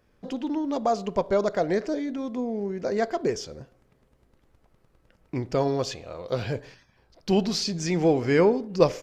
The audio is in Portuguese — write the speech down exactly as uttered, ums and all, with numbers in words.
Tudo no, na base do papel, da caneta e, do, do, e, da, e a cabeça, né? Então, assim, tudo se desenvolveu da